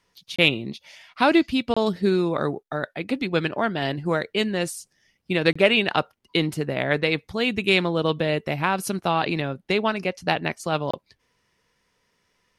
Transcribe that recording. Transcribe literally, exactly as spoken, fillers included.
to change. How do people who are, are, it could be women or men who are in this, you know, they're getting up into there, they've played the game a little bit, they have some thought, you know, they want to get to that next level.